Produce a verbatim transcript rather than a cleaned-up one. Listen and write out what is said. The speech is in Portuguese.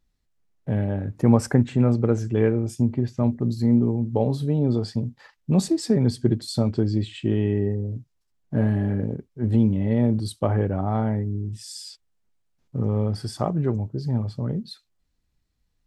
É, tem umas cantinas brasileiras assim que estão produzindo bons vinhos assim. Não sei se aí no Espírito Santo existe é, vinhedos, parreirais. Ah, você sabe de alguma coisa em relação a isso?